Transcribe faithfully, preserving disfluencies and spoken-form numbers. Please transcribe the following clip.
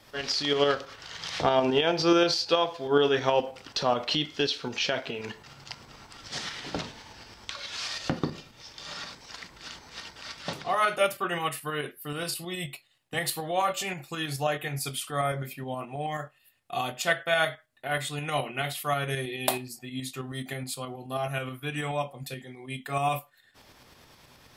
Drain sealer. Um, the ends of this stuff will really help to keep this from checking. Alright, that's pretty much for it for this week. Thanks for watching. Please like and subscribe if you want more. Uh, check back. Actually, no. Next Friday is the Easter weekend, so I will not have a video up. I'm taking the week off.